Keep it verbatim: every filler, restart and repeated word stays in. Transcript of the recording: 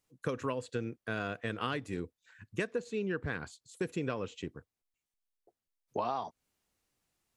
Coach Ralston uh, and I do, get the senior pass. It's fifteen dollars cheaper. Wow.